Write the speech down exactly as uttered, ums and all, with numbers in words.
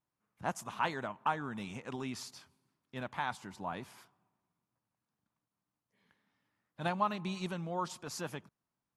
That's the height of irony, at least in a pastor's life. And I want to be even more specific.